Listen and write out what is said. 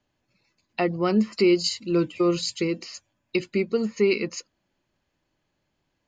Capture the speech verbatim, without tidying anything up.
At one stage Loucheur states, If people say it's